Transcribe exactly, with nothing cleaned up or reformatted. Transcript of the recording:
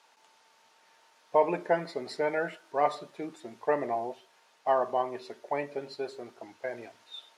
Publicans and sinners, prostitutes and criminals are among his acquaintances and companions.